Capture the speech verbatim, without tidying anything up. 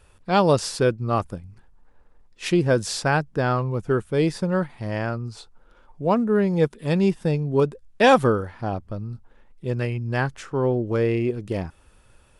Alice said nothing. She had sat down with her face in her hands, wondering if anything would ever happen in a natural way again.